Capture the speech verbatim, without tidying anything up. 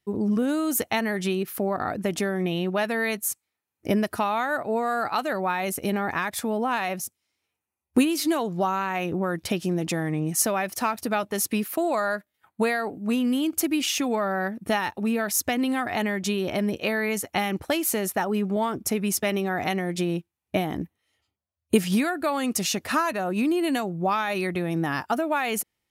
lose energy for the journey, whether it's in the car or otherwise in our actual lives, we need to know why we're taking the journey. So I've talked about this before, where we need to be sure that we are spending our energy in the areas and places that we want to be spending our energy in. If you're going to Chicago, you need to know why you're doing that. Otherwise,